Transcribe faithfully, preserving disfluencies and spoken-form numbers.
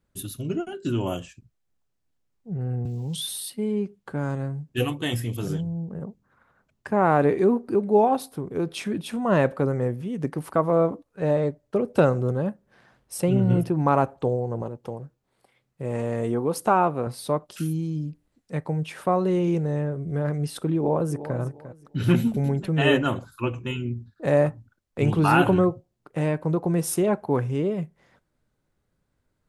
Isso são grandes, eu acho. Hum, não sei, cara. Eu não penso em fazer. Hum, eu- Cara, eu, eu gosto. Eu tive, tive uma época da minha vida que eu ficava é, trotando, né? Sem Uhum. muito maratona, maratona. É, e eu gostava, só que é como te falei, né? Minha, minha escoliose, cara. Eu fico com muito É, medo. não, você falou que tem É, inclusive como lombar. eu, é, quando eu comecei a correr,